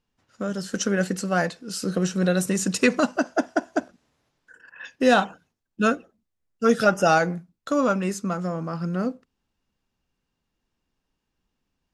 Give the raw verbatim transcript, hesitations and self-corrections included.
Das führt schon wieder viel zu weit. Das ist, glaube ich, schon wieder das nächste Thema. Ja, ne? Wollte ich grad sagen. Können wir beim nächsten Mal einfach mal machen, ne?